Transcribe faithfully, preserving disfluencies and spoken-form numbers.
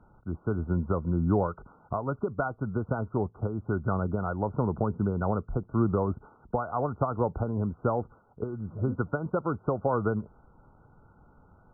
the citizens of New York. Uh, let's get back to this actual case here, John. Again, I love some of the points you made, and I want to pick through those. But I want to talk about Penny himself. His defense efforts so far have been